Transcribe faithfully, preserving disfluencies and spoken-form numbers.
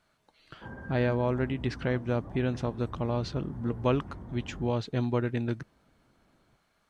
I have already described the appearance of the colossal bulk which was embedded in the ground.